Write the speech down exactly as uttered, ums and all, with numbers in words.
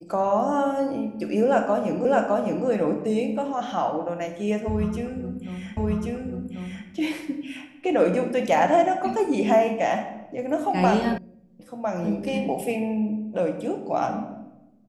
Có, chủ yếu là có những là có những người nổi tiếng, có hoa hậu đồ này kia thôi chứ thôi chứ chứ cái nội dung tôi chả thấy nó có cái gì hay cả, nhưng nó không cái bằng không bằng những cái bộ phim đời trước của ảnh.